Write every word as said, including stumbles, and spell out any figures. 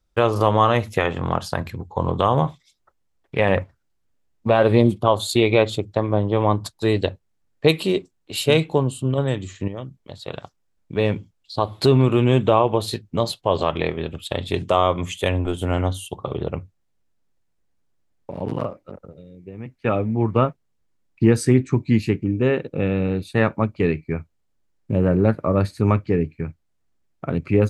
Biraz zamana ihtiyacım var sanki bu konuda ama yani verdiğim tavsiye gerçekten bence mantıklıydı. Peki şey konusunda ne düşünüyorsun mesela? Benim sattığım ürünü daha basit nasıl pazarlayabilirim sence? Daha müşterinin gözüne nasıl sokabilirim? Valla e, demek ki abi burada piyasayı çok iyi şekilde e, şey yapmak gerekiyor. Ne derler? Araştırmak gerekiyor. Hani